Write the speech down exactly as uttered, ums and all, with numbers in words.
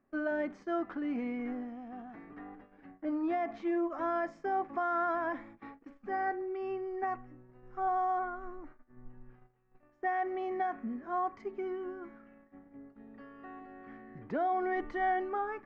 light so clear, and yet you are so far. Does that mean nothing at all? Does that mean nothing at all to you? Don't return my